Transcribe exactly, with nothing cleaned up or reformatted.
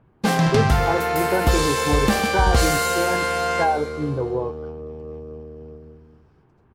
This has returned to his more extravagant style in the work.